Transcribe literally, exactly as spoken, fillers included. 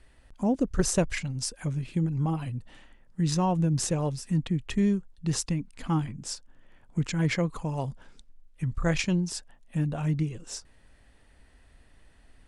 All the perceptions of the human mind resolve themselves into two distinct kinds, which I shall call impressions and ideas.